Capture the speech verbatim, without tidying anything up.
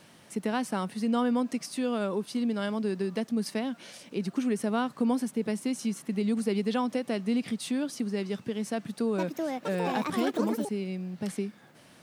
et cetera. Ça infuse énormément de texture euh, au film, énormément de, de, d'atmosphère. Et du coup, je voulais savoir comment ça s'était passé, si c'était des lieux que vous aviez déjà en tête dès l'écriture, si vous aviez repéré ça plutôt, euh, ah, plutôt euh, euh, après, comment ça s'est passé ?